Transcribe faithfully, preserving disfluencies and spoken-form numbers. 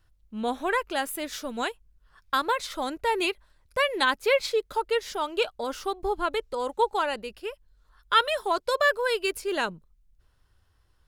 মহড়া ক্লাসের সময় আমার সন্তানের তার নাচের শিক্ষকের সঙ্গে অসভ্যভাবে তর্ক করা দেখে আমি হতবাক হয়ে গেছিলাম!